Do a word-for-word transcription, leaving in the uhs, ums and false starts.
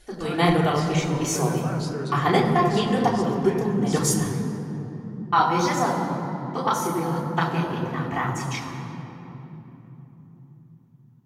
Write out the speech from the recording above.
To jméno dalo Kišmovisovi a hned tak někdo takovou bytu nedostane. A vyřezat to asi byla také pěkná prácička.